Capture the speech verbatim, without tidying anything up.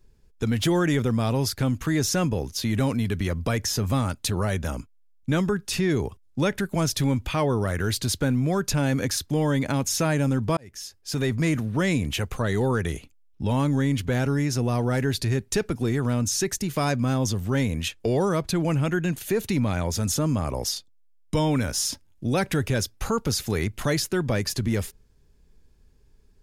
The majority of their models come pre-assembled, so you don't need to be a bike savant to ride them. Number two, Lectric wants to empower riders to spend more time exploring outside on their bikes, so they've made range a priority. Long-range batteries allow riders to hit typically around sixty-five miles of range, or up to one hundred fifty miles on some models. Bonus, Lectric has purposefully priced their bikes to be a